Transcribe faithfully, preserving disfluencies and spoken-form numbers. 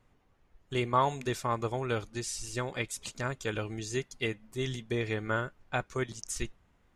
Les membres défendront leurs décisions expliquant que leur musique est délibérément apolitique.